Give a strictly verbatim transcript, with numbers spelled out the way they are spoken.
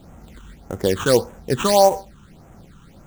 Okay, so it's all